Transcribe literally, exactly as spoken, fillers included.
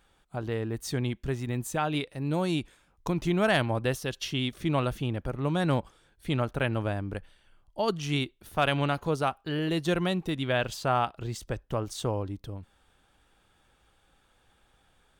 alle elezioni presidenziali e noi continueremo ad esserci fino alla fine, perlomeno fino al tre novembre. Oggi faremo una cosa leggermente diversa rispetto al solito.